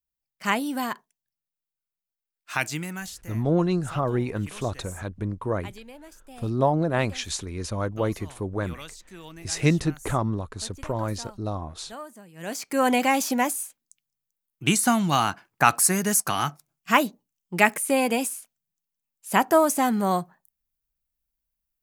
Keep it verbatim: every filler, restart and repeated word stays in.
会話 The morning hurry and flutter had been great, for long and anxiously as I had waited for Wemmick, his hint had come like a surprise at last. どうぞよろしくお願いします。李さんは学生ですか？はい、学生です。佐藤さんも